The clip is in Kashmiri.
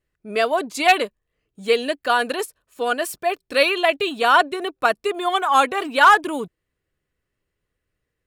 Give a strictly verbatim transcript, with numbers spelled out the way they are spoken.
مےٚ ووت جیڑٕ ییٚلہ نہٕ کاندرِس فونس پیٹھ تریہِ لٹہ یاد دنہٕ پتہٕ تہ میون آرڈر یاد روٗد۔